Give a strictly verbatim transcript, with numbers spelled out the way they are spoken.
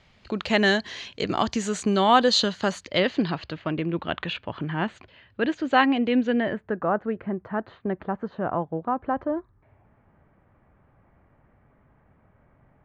gut kenne, eben auch dieses nordische, fast elfenhafte, von dem du gerade gesprochen hast. Würdest du sagen, in dem Sinne ist The Gods We Can't Touch eine klassische Aurora-Platte?